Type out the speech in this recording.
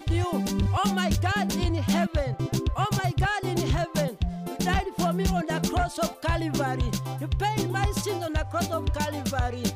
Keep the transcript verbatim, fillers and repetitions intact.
you. Oh my God in heaven, oh my God in heaven, you died for me on the cross of Calvary. You paid my sins on the cross of Calvary.